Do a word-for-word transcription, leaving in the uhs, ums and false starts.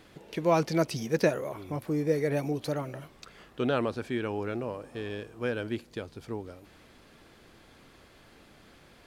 Vad alternativet är, va? Man får ju väga det här mot varandra. Då närmar sig fyra åren då. Eh, vad är den viktigaste frågan?